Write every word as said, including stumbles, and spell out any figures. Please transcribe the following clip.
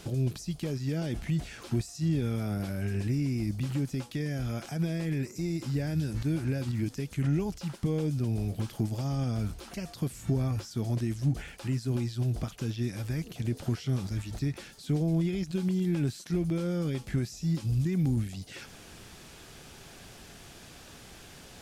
auront Psychasia et puis aussi euh, les bibliothécaires Anaël et Yann de la bibliothèque L'Antipode. On retrouvera quatre fois ce rendez-vous Les Horizons partagés avec. Les prochains invités seront Iris deux mille, Slobber et puis aussi Nemovi.